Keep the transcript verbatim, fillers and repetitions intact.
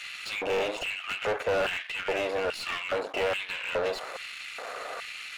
To engage in electrical activities in the songs during the early